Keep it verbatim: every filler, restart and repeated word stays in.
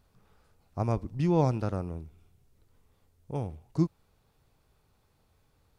아마 미워한다라는 어, 그